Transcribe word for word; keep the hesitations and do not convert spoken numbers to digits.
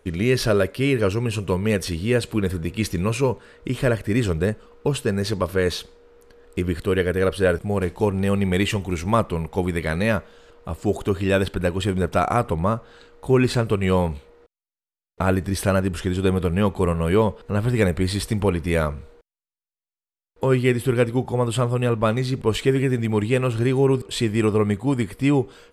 Φιλίες αλλά και οι εργαζόμενοι στον τομέα της υγείας που είναι θετικοί στην νόσο ή χαρακτηρίζονται ως στενές επαφές. Η Βικτόρια κατέγραψε αριθμό ρεκόρ νέων ημερήσιων κρουσμάτων κόβιντ δεκαεννέα, αφού οκτώ χιλιάδες πεντακόσια εβδομήντα επτά άτομα κόλλησαν τον ιό. Άλλοι τρεις θάνατοι που σχετίζονται με τον νέο κορονοϊό αναφέρθηκαν επίσης στην πολιτεία. Ο ηγέτης του Εργατικού Κόμματος Άνθονι Αλμπανίζη υποσχέθηκε την δημιουργία ενός γρήγορου σιδηροδρομικού δικτύου